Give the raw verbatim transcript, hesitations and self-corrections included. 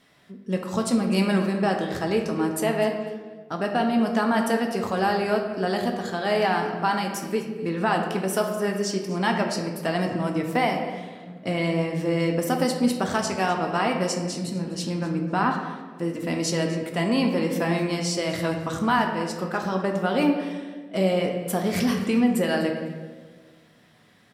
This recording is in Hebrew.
לקוחות שמגיעים מלווים באדריכלית או מעצבת, הרבה פעמים אותה מעצבת יכולה להיות ללכת אחרי הפן העיצובי בלבד, כי בסוף זה איזושהי תמונה גם שמצטלמת מאוד יפה, ובסוף יש משפחה שגרה בבית ויש אנשים שמבשלים במטבח, ולפעמים יש ילדים קטנים ולפעמים יש חיות פחמד ויש כל כך הרבה דברים, צריך להתאים את זה ללב.